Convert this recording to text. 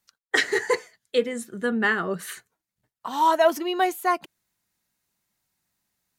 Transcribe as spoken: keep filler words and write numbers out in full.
It is the mouth. Oh, that was gonna be my second.